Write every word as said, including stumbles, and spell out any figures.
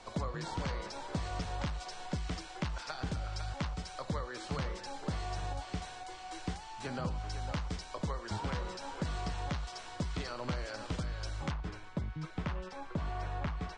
Aquarius Wayne. Aquarius Wayne. You know, Aquarius Wayne. Piano Man.